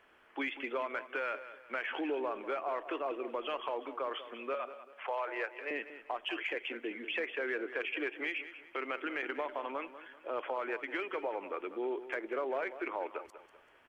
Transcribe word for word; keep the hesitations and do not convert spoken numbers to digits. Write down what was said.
bu istiqamətdə məşğul olan və artıq Azərbaycan xalqı qarşısında fəaliyyətini açıq şəkildə, yüksək səviyyədə təşkil etmiş hörmətli Mehriban xanımın fəaliyyəti göz qabağındadır. Bu təqdirə layiq bir haldır.